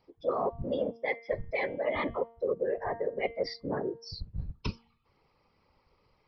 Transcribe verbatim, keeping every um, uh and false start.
job means that September and October are the wettest months.